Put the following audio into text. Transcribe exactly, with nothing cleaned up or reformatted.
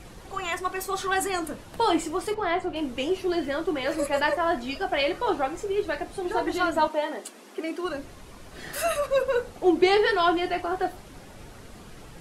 conhece uma pessoa chulezenta. Pô, e se você conhece alguém bem chulezento mesmo, quer dar aquela dica pra ele, pô, joga esse vídeo, vai que a pessoa não joga, sabe higienizar o pé, né? Que nem tu, né? Um beijo enorme e até quarta-feira.